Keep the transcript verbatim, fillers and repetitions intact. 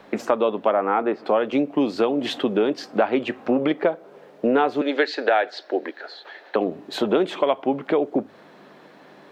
Estadual do Paraná, da história de inclusão de estudantes da rede pública nas universidades públicas. Então, estudante de escola pública ocupando